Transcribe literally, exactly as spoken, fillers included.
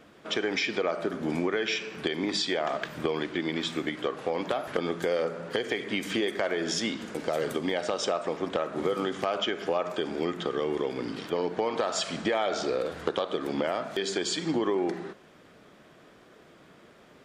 Cerem și de la Târgu Mureș demisia domnului prim-ministru Victor Ponta, pentru că efectiv fiecare zi în care domnia sa se află în fruntea guvernului face foarte mult rău României. Domnul Ponta sfidează pe toată lumea, este singurul